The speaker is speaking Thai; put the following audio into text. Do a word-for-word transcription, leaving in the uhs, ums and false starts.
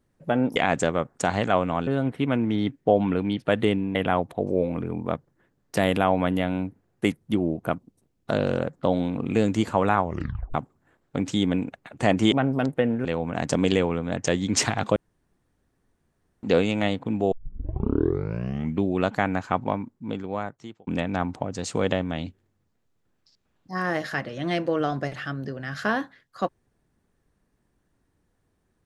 มันอาจจะแบบจะให้เรานอนเรื่องที่มันมีปมหรือมีประเด็นในเราพะวงหรือแบบใจเรามันยังติดอยู่กับเอ่อตรงเรื่องที่เขาเล่าครับบางทีมันแทนที่มันมันเป็นเร็วมันอาจจะไม่เร็วเลยมันอาจจะยิ่งช้าก็เดี๋ยวยังไงคุณโบดูแล้วกันนะครับว่าไม่รู้ว่าที่ผมแนะนำพอจะช่วยได้ไหมได้ค่ะเดี๋ยวยังไงโบลองไปทำดูนะคะขอบ